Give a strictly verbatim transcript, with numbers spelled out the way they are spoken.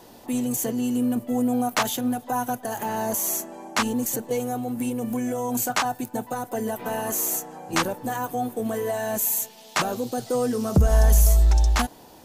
Piling sa lilim ng punong akasyang napakataas. Tinig sa tenga mong binubulong sa kapit na papalakas. Hirap na akong kumalas bago pa to lumabas.